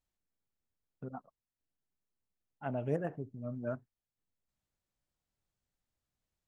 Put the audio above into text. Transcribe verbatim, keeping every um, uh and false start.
لا، انا غيرك في الكلام ده.